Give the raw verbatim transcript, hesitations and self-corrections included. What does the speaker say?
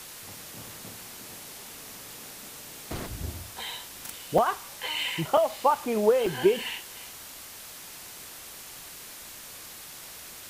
What? No fucking way, bitch.